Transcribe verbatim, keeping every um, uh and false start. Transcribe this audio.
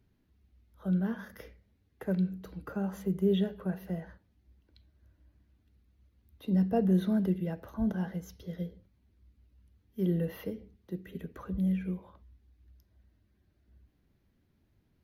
Remarque comme ton corps sait déjà quoi faire. Tu n'as pas besoin de lui apprendre à respirer. Il le fait depuis le premier jour.